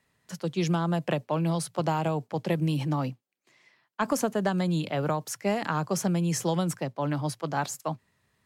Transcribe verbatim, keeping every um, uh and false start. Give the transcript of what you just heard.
totiž máme pre poľnohospodárov potrebný hnoj. Ako sa teda mení európske a ako sa mení slovenské poľnohospodárstvo?